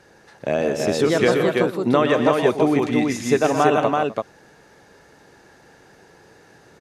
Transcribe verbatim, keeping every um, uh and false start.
Euh, c'est sûr que... que non, il n'y a pas de photo, et puis c'est normal.